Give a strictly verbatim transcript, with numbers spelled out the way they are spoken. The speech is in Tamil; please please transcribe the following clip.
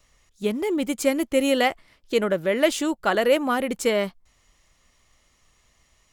என்ன மிதிச்சேன்னு தெரியல, என்னோட வெள்ள ஷூ கலரே மாறிடுச்சே.